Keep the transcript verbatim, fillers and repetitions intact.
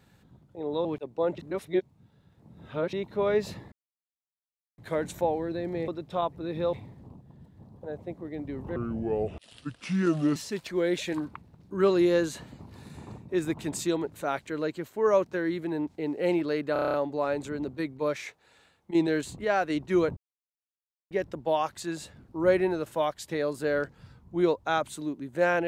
and load with a bunch of different decoys. Carts fall where they may at the top of the hill, and I think we're going to do very well. The key in this situation really is is the concealment factor. Like if we're out there even in, in any lay down blinds or in the big bush, I mean there's, yeah, they do it. Get the boxes right into the foxtails there, we'll absolutely vanish.